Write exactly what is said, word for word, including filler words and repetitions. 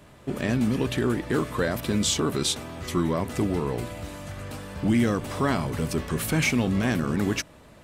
and military aircraft in service throughout the world. We are proud of the professional manner in which